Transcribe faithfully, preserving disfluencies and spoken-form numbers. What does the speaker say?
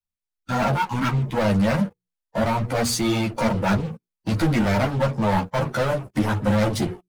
uh, orang tuanya, orang tua si korban itu dilarang buat melapor ke pihak berwajib.